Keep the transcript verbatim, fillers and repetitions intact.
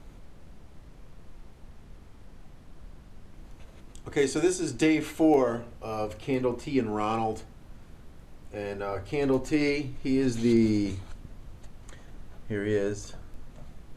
Okay, so this is day four of Candle T and Ronald. And uh, Candle T, he is the, here he is,